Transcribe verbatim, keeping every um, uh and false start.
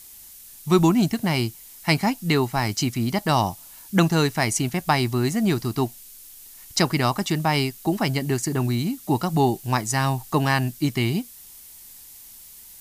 Với bốn hình thức này, hành khách đều phải chi phí đắt đỏ, đồng thời phải xin phép bay với rất nhiều thủ tục. Trong khi đó, các chuyến bay cũng phải nhận được sự đồng ý của các bộ Ngoại giao, Công an, Y tế.